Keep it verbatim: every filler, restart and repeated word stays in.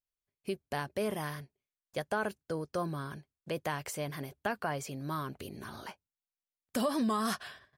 hyppää perään ja tarttuu Tomaan vetääkseen hänet takaisin maan pinnalle. Toma!